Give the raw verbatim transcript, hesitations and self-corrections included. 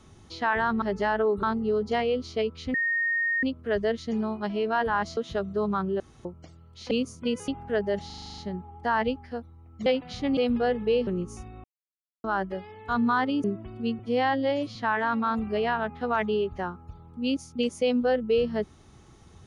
શાળામાં હજારો ભાંગ યોજાયેલ શૈક્ષણિક પ્રદર્શનનો અહેવાલ આશો શબ્દોમાં લખો. શૈક્ષણિક પ્રદર્શન તારીખ શૈક્ષણિક ડિસેમ્બર બે હજાર ઓગણીસ. વાદ અમારી વિદ્યાલય શાળામાં ગયા અઠવાડિયે તા વીસ ડિસેમ્બર બે હજાર